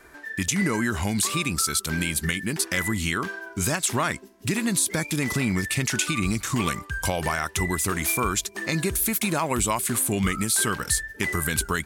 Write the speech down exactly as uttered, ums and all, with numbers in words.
Did you know your home's heating system needs maintenance every year? That's right. Get it inspected and cleaned with Kittredge Heating and Cooling. Call by October thirty-first and get fifty dollars off your full maintenance service. It prevents break